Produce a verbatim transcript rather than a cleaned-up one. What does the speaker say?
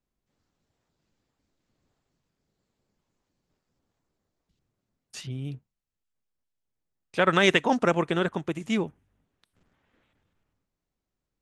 Sí. Claro, nadie te compra porque no eres competitivo.